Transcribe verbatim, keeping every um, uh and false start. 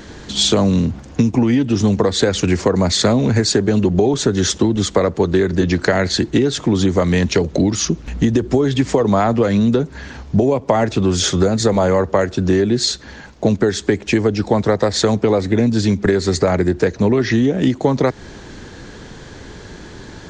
são incluídos num processo de formação, recebendo bolsa de estudos para poder dedicar-se exclusivamente ao curso e depois de formado ainda, boa parte dos estudantes, a maior parte deles, com perspectiva de contratação pelas grandes empresas da área de tecnologia e contra